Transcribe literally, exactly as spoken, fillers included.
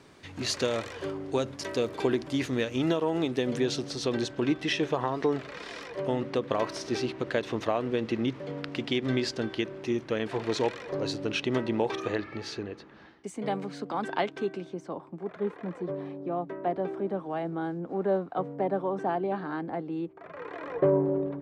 Ist der Ort der kollektiven Erinnerung, in dem wir sozusagen das Politische verhandeln. Und da braucht es die Sichtbarkeit von Frauen. Wenn die nicht gegeben ist, dann geht die da einfach was ab. Also dann stimmen die Machtverhältnisse nicht. Das sind einfach so ganz alltägliche Sachen. Wo trifft man sich? Ja, bei der Frieda Reumann oder auf, bei der Rosalia Hahn Allee.